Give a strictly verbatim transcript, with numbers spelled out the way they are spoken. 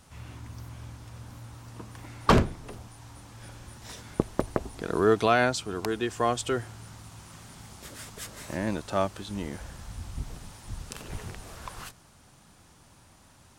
Got a real glass with a rear defroster, and the top is new.